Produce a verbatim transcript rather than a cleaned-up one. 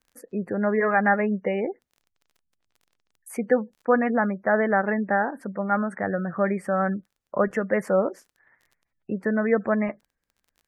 y tu novio gana veinte, si tú pones la mitad de la renta, supongamos que a lo mejor y son ocho pesos, y tu novio pone